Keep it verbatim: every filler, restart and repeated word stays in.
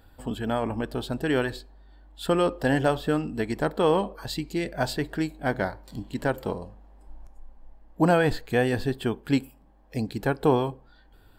funcionado los métodos anteriores, solo tenés la opción de quitar todo, así que haces clic acá, en quitar todo. Una vez que hayas hecho clic en quitar todo,